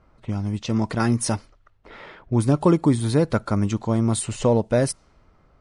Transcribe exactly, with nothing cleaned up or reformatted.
Krijanovića Mokranjca. Uz nekoliko izuzetaka, među kojima su solo pesme,